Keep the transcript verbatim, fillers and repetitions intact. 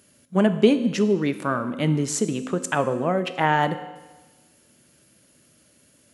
When a big jewelry firm in the city puts out a large ad